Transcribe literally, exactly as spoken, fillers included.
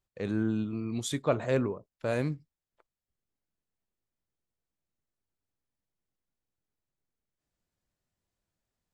الموسيقى الحلوة، فاهم؟